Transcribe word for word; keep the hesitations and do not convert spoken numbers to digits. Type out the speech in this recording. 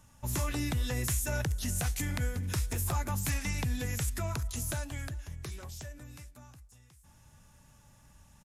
En folie, les seuls qui s'accumulent, des frags en série, les scores qui s'annulent, il enchaîne les parties.